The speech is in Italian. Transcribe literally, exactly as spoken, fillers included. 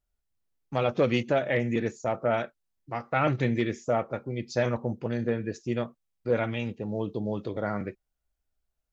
ma la tua vita è indirizzata, ma tanto indirizzata, quindi c'è una componente del destino veramente molto, molto grande.